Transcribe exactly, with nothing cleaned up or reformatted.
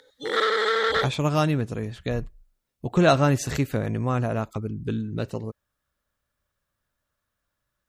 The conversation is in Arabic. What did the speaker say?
عشر أغاني ما أدري إيش قاعد، وكلها أغاني سخيفة يعني ما لها علاقة بالمتل.